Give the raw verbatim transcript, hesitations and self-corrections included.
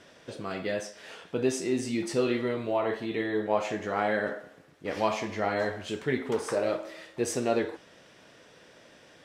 Just my guess. But this is a utility room, water heater, washer, dryer. Yeah, washer, dryer, which is a pretty cool setup. This is another